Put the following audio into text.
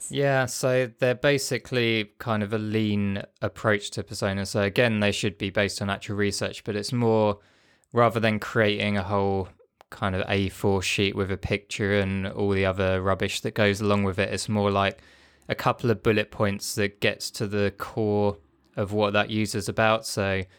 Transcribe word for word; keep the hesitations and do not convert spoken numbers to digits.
Yeah, so they're basically kind of a lean approach to Persona. So again, they should be based on actual research, but it's more rather than creating a whole kind of A four sheet with a picture and all the other rubbish that goes along with it. It's more like a couple of bullet points that gets to the core of what that user's about. So